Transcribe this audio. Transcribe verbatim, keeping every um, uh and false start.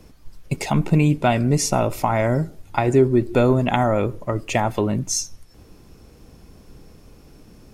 Accompanied by missile fire, either with bow and arrow or javelins.